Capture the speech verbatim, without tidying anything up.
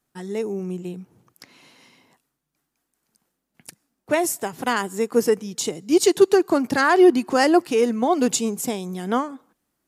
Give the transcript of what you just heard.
alle umili. Questa frase cosa dice? Dice tutto il contrario di quello che il mondo ci insegna, no?